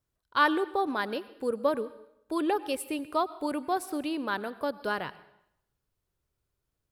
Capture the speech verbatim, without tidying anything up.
ଆଲୁପମାନେ ପୂର୍ବରୁ ପୁଲକେଶୀଙ୍କ ପୂର୍ବସୂରୀମାନଙ୍କ ଦ୍ୱାରା